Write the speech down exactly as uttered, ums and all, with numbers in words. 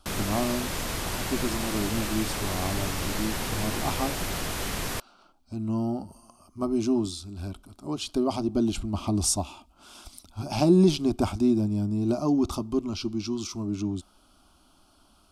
طبعا حكيت كذا مرة بالمجلس وعلى الجديد هذا الأحد إنه ما بيجوز الهيركت. أول شيء الواحد يبلش بالمحل الصح. هاللجنة تحديدا يعني لأول تخبرنا شو بيجوز وشو ما بيجوز.